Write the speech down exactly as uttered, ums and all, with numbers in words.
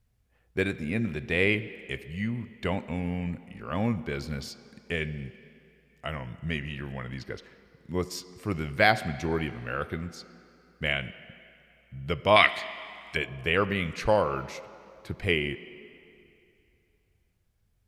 that at the end of the day, if you don't own your own business, and I don't know, maybe you're one of these guys, let's, for the vast majority of Americans, man, the buck that they're being charged to pay